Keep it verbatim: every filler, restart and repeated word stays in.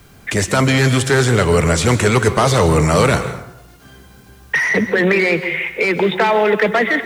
¿Qué están viviendo ustedes en la gobernación? ¿Qué es lo que pasa, gobernadora? Pues mire, eh, Gustavo, lo que pasa es